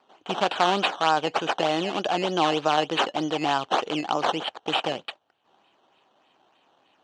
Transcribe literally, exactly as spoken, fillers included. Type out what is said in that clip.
die Vertrauensfrage zu stellen und eine Neuwahl bis Ende März in Aussicht gestellt.